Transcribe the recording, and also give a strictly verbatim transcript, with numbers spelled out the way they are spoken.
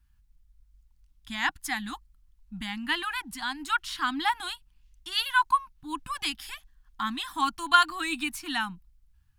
Cab চালক ব্যাঙ্গালোরে যানজট সামলানোয় এইরকম পটু দেখে আমি হতবাক হয়ে গেছিলাম!